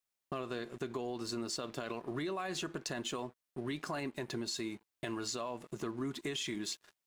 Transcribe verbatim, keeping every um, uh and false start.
or the, the gold is in the subtitle, realize your potential, reclaim intimacy, and resolve the root issues